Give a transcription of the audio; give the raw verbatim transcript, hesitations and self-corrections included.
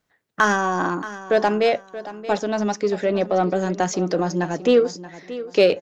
Uh, però també persones amb esquizofrènia poden presentar símptomes negatius, que